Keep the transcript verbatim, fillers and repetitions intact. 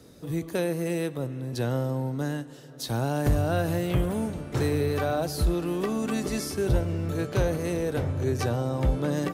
भी कहे बन जाऊं मैं, छाया है यूं तेरा सुरूर जिस रंग कहे रंग जाऊं मैं।